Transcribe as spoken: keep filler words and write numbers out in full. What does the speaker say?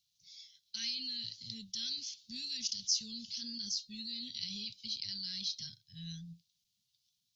Eine äh, Dampfbügelstation kann das Bügeln erheblich erleichtern.